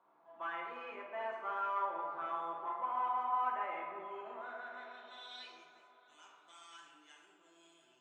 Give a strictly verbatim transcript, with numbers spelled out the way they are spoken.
ไม่แต่เศร้าเขาก็บ่ได้หุงหลับบ้านยังนุ่ง